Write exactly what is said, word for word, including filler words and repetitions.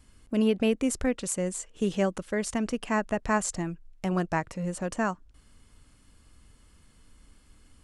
When he had made these purchases, he hailed the first empty cab that passed him and went back to his hotel.